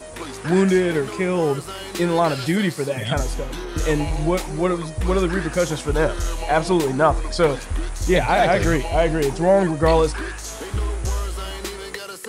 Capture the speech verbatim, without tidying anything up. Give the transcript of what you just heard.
wounded or killed in the line of duty for that yeah. kind of stuff. And what what was what are the repercussions for them? Absolutely nothing. So yeah, I, I agree. I agree. It's wrong regardless.